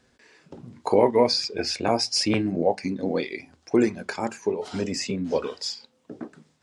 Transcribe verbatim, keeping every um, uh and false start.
Korgoth is last seen walking away, pulling a cart full of medicine bottles.